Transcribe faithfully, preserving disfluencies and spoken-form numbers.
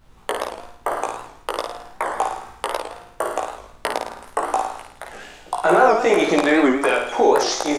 Another thing you can do with the push is